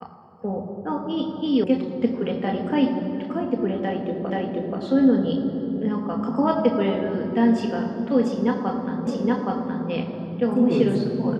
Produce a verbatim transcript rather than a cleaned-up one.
あ、こう、あ、いいいいよ、けってくれたり、かい書いてくれたりっていうかたりというか、そういうのに、なんか関わってくれる男子が当時いなかったんでいなかったんで、でもむしろすごい